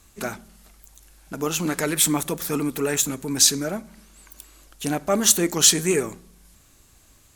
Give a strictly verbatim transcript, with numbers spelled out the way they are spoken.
Να μπορέσουμε να καλύψουμε αυτό που θέλουμε τουλάχιστον να πούμε σήμερα και να πάμε στο είκοσι δύο.